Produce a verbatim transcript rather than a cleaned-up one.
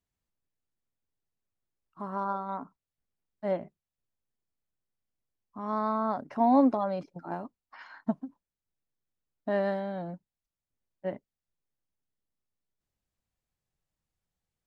아, 네. 아, 경험담이신가요? 네. 네.